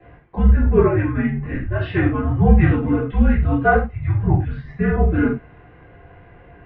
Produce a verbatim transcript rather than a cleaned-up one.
Contemporaneamente nascevano nuovi laboratori dotati di un proprio sistema operativo.